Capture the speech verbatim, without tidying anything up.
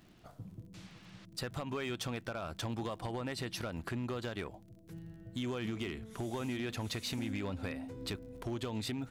재판부의 요청에 따라 정부가 법원에 제출한 근거자료. 이월 육일 보건의료정책심의위원회, 즉 보정심